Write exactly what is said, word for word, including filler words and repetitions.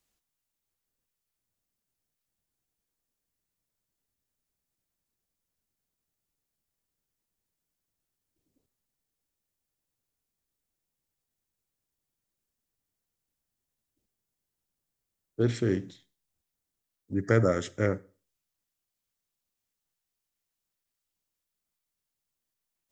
Perfeito. De pedágio. É.